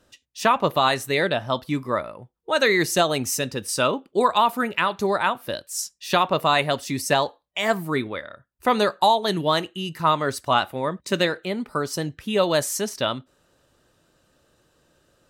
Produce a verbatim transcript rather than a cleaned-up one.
Shopify's there to help you grow. Whether you're selling scented soap or offering outdoor outfits, Shopify helps you sell everywhere. From their all-in-one e-commerce platform to their in-person P O S system,